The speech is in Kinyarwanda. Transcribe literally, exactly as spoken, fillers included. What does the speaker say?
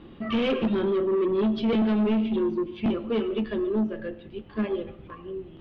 Afite impamyabumenyi y'ikirenga muri filozofi yakuye muri Kaminuza Gatolika ya Louvain.